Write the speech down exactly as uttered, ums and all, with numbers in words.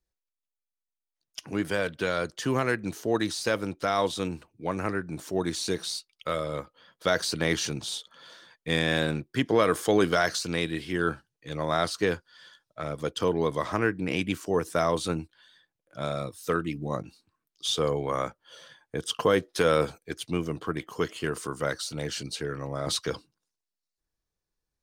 we've had uh, two hundred forty-seven thousand one hundred forty-six uh, vaccinations, and people that are fully vaccinated here in Alaska uh, have a total of one hundred eighty-four thousand thirty-one. So uh, it's quite, uh, it's moving pretty quick here for vaccinations here in Alaska.